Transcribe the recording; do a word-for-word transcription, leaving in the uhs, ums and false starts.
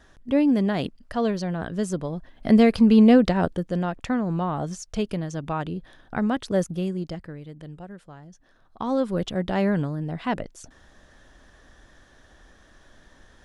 During the night, colors are not visible, and there can be no doubt that the nocturnal moths, taken as a body, are much less gaily decorated than butterflies, all of which are diurnal in their habits.